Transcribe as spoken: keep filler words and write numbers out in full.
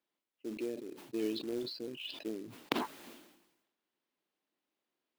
Forget it, there is no such thing.